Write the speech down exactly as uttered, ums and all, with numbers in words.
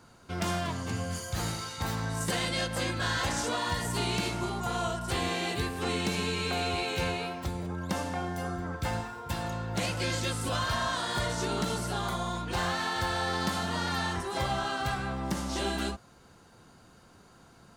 Seigneur, tu m'as choisi pour porter du fruit et que je sois un jour semblable à toi. Je veux